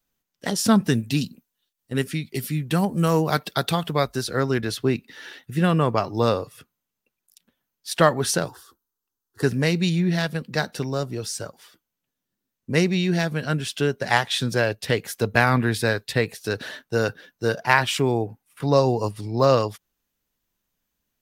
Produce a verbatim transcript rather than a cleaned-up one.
That's something deep. And if you if you don't know, I, I talked about this earlier this week. If you don't know about love, start with self, because maybe you haven't got to love yourself. Maybe you haven't understood the actions that it takes, the boundaries that it takes, the the the actual flow of love